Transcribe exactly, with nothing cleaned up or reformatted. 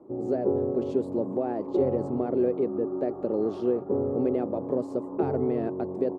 Z, пущу слова через марлю и детектор лжи. У меня вопросов армия, ответ